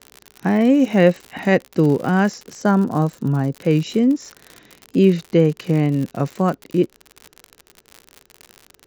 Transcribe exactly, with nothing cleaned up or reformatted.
I have had to ask some of my patients if they can afford it.